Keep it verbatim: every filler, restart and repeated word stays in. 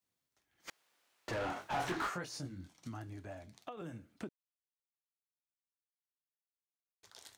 to have to christen my new bag, other than put